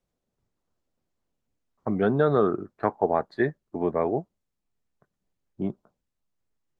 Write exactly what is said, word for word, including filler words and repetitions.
한 몇 년을 겪어봤지? 그보다고? 이,